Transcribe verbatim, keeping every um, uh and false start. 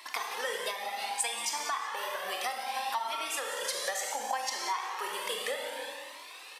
Cả lời nhắn dành cho bạn bè và người thân. Còn ngay bây giờ thì chúng ta sẽ cùng quay trở lại với những tin tức.